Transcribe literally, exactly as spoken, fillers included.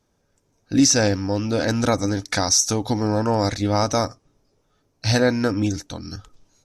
Lisa Hammond è entrata nel cast come una nuova arrivata Helen Milton.